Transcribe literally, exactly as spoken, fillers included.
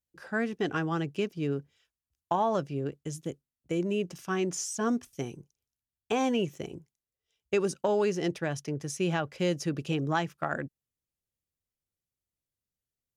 encouragement I want to give you, all of you, is that they need to find something, anything. It was always interesting to see how kids who became lifeguards